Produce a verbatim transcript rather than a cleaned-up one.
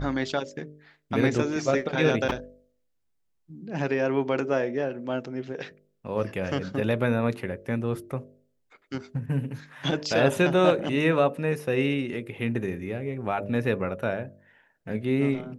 हमेशा से। मेरे हमेशा दुख से की बात तो सीखा नहीं हो रही। जाता है। अरे यार वो बढ़ता है क्या बांटने पे? और क्या है, जले पे नमक छिड़कते हैं दोस्तों। अच्छा। वैसे तो ये आपने सही एक हिंट दे दिया कि बांटने से बढ़ता है, क्योंकि हाँ